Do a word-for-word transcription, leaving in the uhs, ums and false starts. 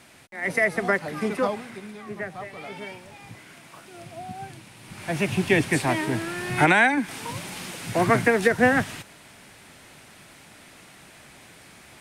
ऐसे ऐसे बैठ खींचो, ऐसे खींचो इसके साथ में, है ना? पापा की तरफ देखो ना।